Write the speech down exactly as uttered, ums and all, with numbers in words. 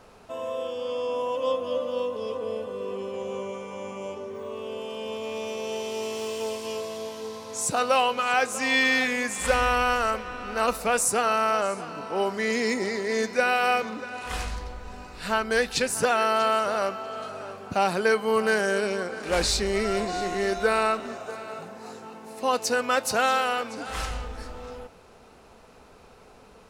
سلام عزیزم، نفسم امیدم، همه کسم پهلوون رشیدم، فاطمتم